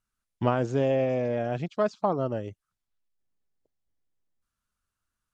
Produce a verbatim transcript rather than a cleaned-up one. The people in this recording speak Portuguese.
Mas é, a gente vai se falando aí.